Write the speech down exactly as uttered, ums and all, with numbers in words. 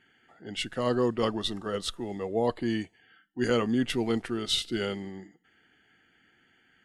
in Chicago. Doug was in grad school in Milwaukee. We had a mutual interest in